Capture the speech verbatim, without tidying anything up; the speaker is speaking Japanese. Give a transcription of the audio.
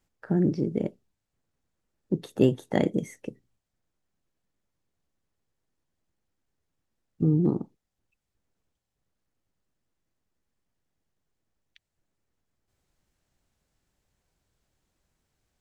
感じで生きていきたいですけど。うん。